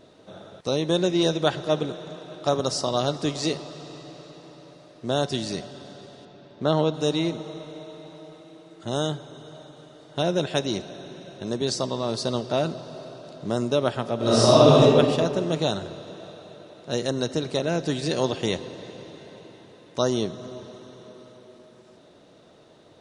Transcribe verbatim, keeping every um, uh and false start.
طيب الذي يذبح قبل قبل الصلاة هل تجزئ؟ ما تجزئ. ما هو الدليل؟ ها هذا الحديث النبي صلى الله عليه وسلم قال من ذبح قبل الصلاة يذبح شاة مكانها، أي أن تلك لا تجزئ أضحية. طيب